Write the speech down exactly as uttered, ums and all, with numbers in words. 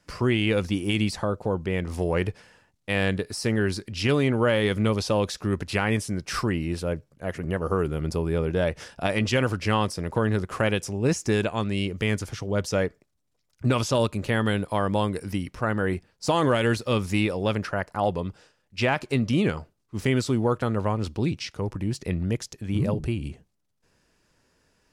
Pre of the eighties hardcore band Void, and singers Jillian Ray of Novoselic group Giants in the Trees. I've actually never heard of them until the other day. Uh, and Jennifer Johnson. According to the credits listed on the band's official website, Novoselic and Cameron are among the primary songwriters of the eleven-track album. Jack Endino, who famously worked on Nirvana's Bleach, co-produced and mixed the Ooh. L P.